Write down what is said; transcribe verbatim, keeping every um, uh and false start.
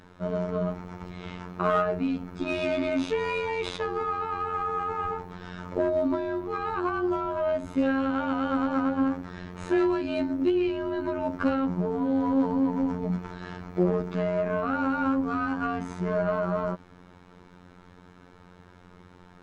А ведь теле же шла, умивалася своїм білим рукавом, утиралася.